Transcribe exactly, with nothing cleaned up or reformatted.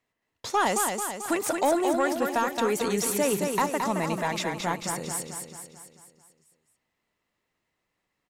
Plus, Plus Quince, Quince only, only works with factories that use safe and ethical manufacturing practices.